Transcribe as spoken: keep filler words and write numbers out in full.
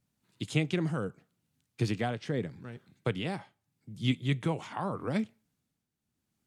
You can't get him hurt because you got to trade him. Right. But yeah, you you go hard, right?